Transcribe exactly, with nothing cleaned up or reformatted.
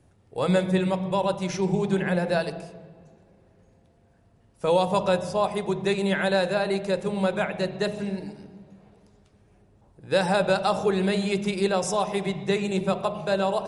ومن في المقبرة شهود على ذلك، فوافق صاحب الدين على ذلك. ثم بعد الدفن ذهب أخو الميت إلى صاحب الدين فقبل رأسه